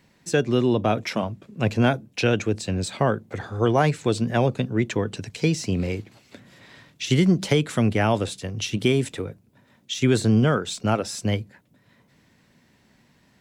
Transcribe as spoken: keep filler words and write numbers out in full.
said little about Trump. I cannot judge what's in his heart, but her life was an eloquent retort to the case he made. She didn't take from Galveston, she gave to it. She was a nurse, not a snake.